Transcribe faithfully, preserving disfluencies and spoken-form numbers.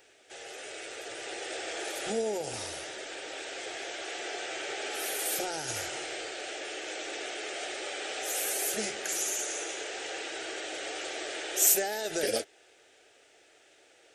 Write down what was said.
four, five, six, seven.